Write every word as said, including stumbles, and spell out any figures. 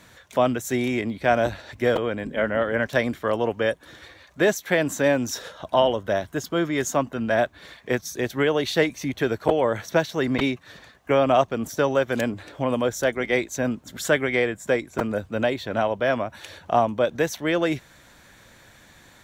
fun to see, and you kind of go and are entertained for a little bit. This transcends all of that. This movie is something that it's it really shakes you to the core, especially me growing up and still living in one of the most segregated, segregated states in the, the nation, Alabama. Um, but this really